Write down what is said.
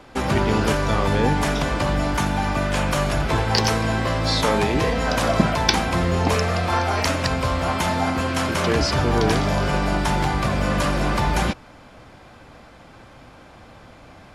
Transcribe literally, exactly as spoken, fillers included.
Fitting করতে হবে। Sorry, press করে